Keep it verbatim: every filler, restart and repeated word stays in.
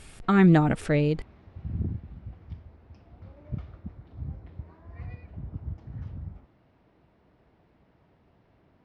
I'm not afraid.